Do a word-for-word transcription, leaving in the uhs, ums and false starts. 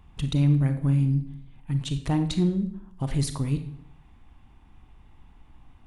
to Dame Bragwaine, and she thanked him of his great